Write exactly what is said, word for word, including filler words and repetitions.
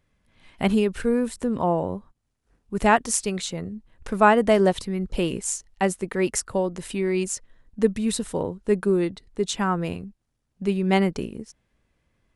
And he approved them all, without distinction, provided they left him in peace, as the Greeks called the Furies, the beautiful, the good, the charming, the Eumenides.